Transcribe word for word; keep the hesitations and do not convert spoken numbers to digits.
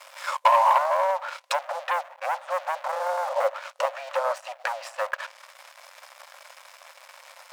Aha, to bude něco dobrého, povídá si pejsek.